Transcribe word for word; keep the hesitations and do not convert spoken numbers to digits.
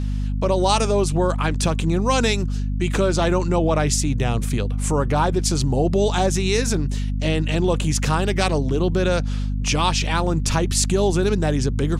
But a lot of those were, I'm tucking and running because I don't know what I see downfield. For a guy that's as mobile as he is, and and and look, he's kind of got a little bit of Josh Allen type skills in him in that he's a bigger